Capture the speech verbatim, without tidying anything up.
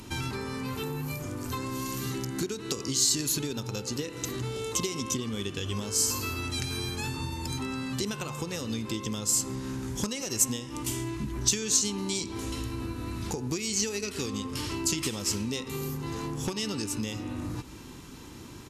ぐるっと一周するような形できれいに切れ目を入れてあげます。で今から骨を抜いていきます。骨がですね中心にこう V 字を描くようについてますんで、骨のですね